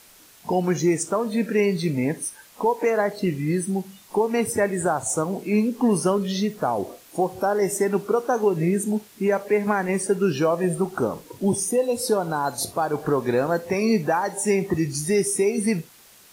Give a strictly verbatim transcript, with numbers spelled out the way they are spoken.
como gestão de empreendimentos, cooperativismo, comercialização e inclusão digital, fortalecendo o protagonismo e a permanência dos jovens no campo. Os selecionados para o programa têm idades entre dezesseis e